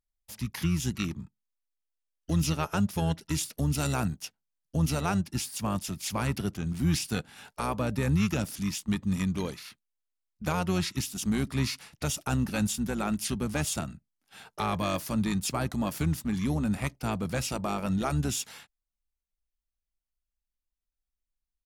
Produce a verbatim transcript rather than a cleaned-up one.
auf die Krise geben? Unsere Antwort ist unser Land. Unser Land ist zwar zu zwei Dritteln Wüste, aber der Niger fließt mitten hindurch. Dadurch ist es möglich, das angrenzende Land zu bewässern. Aber von den zwei Komma fünf Millionen Hektar bewässerbaren Landes